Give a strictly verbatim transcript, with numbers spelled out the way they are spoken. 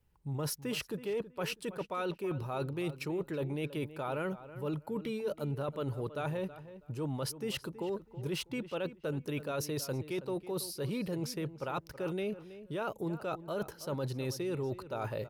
मस्तिष्क के पश्चकपाल के भाग में चोट लगने के कारण वल्कुटीय अंधापन होता है, जो मस्तिष्क को दृष्टिपरक तंत्रिका से संकेतों को सही ढंग से प्राप्त करने या उनका अर्थ समझने से रोकता है।